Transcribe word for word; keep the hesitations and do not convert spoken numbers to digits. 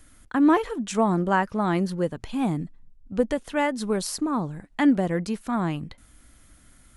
I might have drawn black lines with a pen, but the threads were smaller and better defined.